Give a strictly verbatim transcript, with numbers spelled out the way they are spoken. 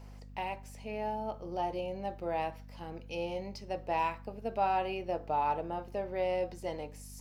Exhale, letting the breath come into the back of the body, the bottom of the ribs, and expand.